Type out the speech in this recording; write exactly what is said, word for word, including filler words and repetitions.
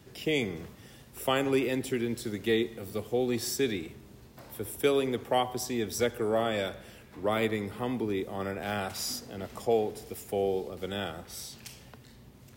King finally entered into the gate of the holy city, fulfilling the prophecy of Zechariah, riding humbly on an ass and a colt the foal of an ass.